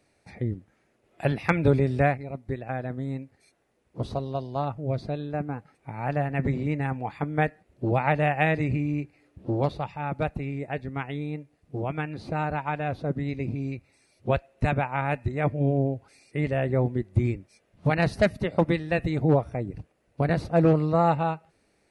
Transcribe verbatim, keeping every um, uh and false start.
الحمد لله رب العالمين، وصلى الله وسلم على نبينا محمد وعلى آله وصحابته أجمعين ومن سار على سبيله واتبع هديه إلى يوم الدين. ونستفتح بالذي هو خير، ونسأل الله